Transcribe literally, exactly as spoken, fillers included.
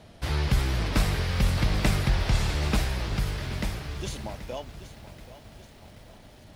This is Mark Bell. This is Mark Bell.